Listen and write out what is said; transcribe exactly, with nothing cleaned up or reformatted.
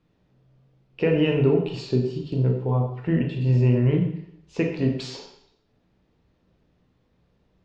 Caliendo qui se dit qu'il ne pourra plus utiliser ni s'éclipse.